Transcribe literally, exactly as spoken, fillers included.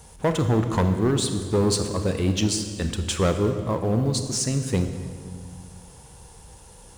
For to hold converse with those of other ages and to travel are almost the same thing.